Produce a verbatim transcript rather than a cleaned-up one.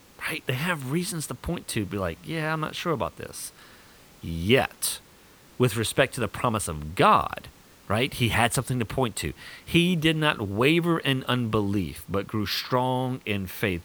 right? They have reasons to point to, be like, yeah, I'm not sure about this. Yet, with respect to the promise of God, right, he had something to point to. He did not waver in unbelief, but grew strong in faith,